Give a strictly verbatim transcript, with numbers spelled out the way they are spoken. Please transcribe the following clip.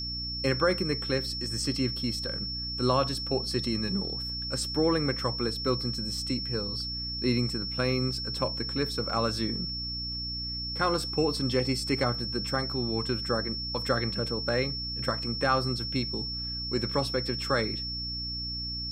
In a break in the cliffs is the city of Keystone, the largest port city in the north, a sprawling metropolis built into the steep hills leading to the plains atop the cliffs of Alazoon. Countless ports and jetties stick out into the tranquil waters of Dragon, of Dragon Turtle Bay, attracting thousands of people with the prospect of trade.